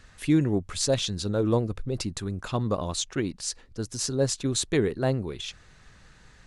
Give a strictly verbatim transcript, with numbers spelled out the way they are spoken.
Funeral processions are no longer permitted to encumber our streets. Does the celestial spirit languish?